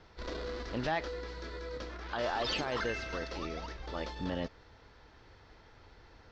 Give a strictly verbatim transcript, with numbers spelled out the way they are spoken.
In fact, I, I tried this for a few, like, minutes.